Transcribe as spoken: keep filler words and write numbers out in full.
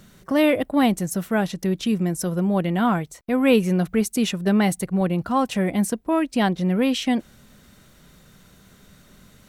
Clear acquaintance of Russia to achievements of the modern art, a raising of prestige of domestic modern culture and support young generation.